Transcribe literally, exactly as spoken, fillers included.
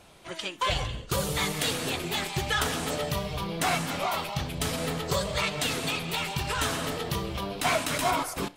Replicate that. Who's that thing that has to go? Who's that thing that has to go?